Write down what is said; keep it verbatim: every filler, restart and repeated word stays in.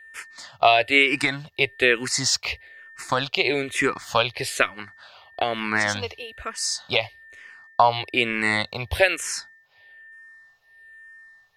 Og det er igen et øh, russisk folkeeventyr, folkesagn om... Øh, sådan et epos. Ja, om en, øh, en prins,